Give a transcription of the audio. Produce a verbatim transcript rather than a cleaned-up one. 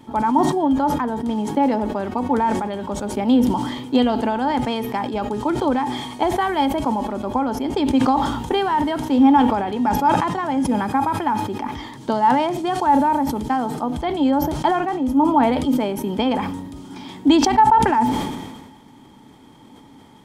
Ponamos juntos a los ministerios del Poder Popular para el Ecosocialismo y el Otroro de Pesca y Acuicultura, establece como protocolo científico privar de oxígeno al coral invasor a través de una capa plástica. Toda vez, de acuerdo a resultados obtenidos, el organismo muere y se desintegra. Dicha capa plástica